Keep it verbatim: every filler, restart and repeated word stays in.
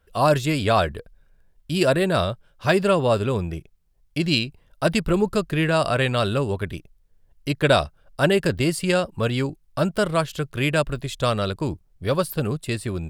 RJ yard. ఈ arena హైదరాబాదులో ఉంది, ఇది అతి ప్రముఖ క్రీడా అరేనాల్లో ఒకటి, ఇక్కడ అనేక దేశీయ మరియు అంతర్రాష్ట్ర క్రీడా ప్రతిష్టానాలకు వ్యవస్థను చేసి ఉంది.